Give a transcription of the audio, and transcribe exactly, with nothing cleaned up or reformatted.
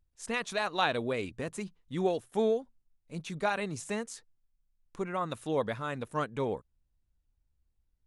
Snatch that light away, Betsy, you old fool. Ain't you got any sense? Put it on the floor behind the front door.